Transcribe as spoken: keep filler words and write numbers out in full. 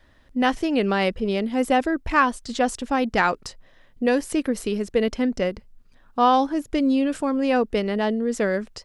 Nothing, in my opinion, has ever passed to justify doubt. No secrecy has been attempted. All has been uniformly open and unreserved.